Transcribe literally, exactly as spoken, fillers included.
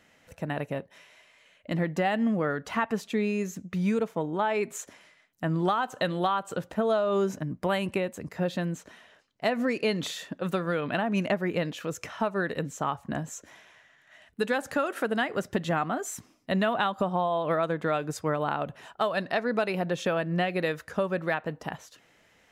Connecticut. In her den were tapestries, beautiful lights, and lots and lots of pillows and blankets and cushions. Every inch of the room, and I mean every inch, was covered in softness. The dress code for the night was pajamas, and no alcohol or other drugs were allowed. Oh, and everybody had to show a negative COVID rapid test.